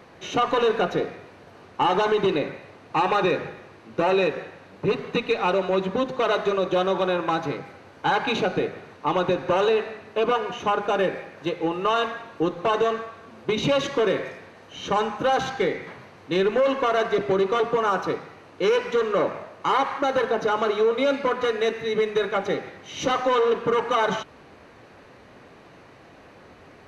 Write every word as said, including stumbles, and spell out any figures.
সকলের কাছে আগামী দিনে আমাদের দলের ভিত্তিকে আরো মজবুত করার জন্য জনগণের মাঝে একই সাথে আমাদের দলের এবং সরকারের যে উন্নয়ন উৎপাদন বিশেষ করে সন্ত্রাসকে নির্মূল করার যে পরিকল্পনা আছে এর জন্য আপনাদের কাছে আমার ইউনিয়ন পর্যায়ের নেতৃবৃন্দের কাছে সকল প্রকার